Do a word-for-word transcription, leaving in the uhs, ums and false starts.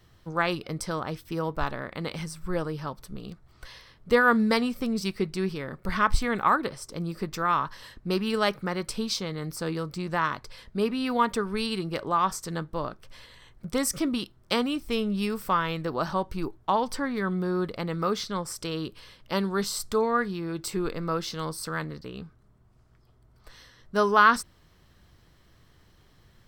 write until I feel better, and it has really helped me. There are many things you could do here. Perhaps you're an artist and you could draw. Maybe you like meditation and so you'll do that. Maybe you want to read and get lost in a book. This can be anything you find that will help you alter your mood and emotional state and restore you to emotional serenity. The last